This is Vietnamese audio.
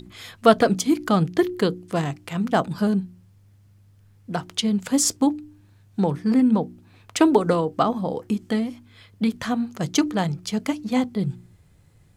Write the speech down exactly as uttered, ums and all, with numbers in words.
và thậm chí còn tích cực và cảm động hơn. Đọc trên Facebook, một linh mục trong bộ đồ bảo hộ y tế đi thăm và chúc lành cho các gia đình.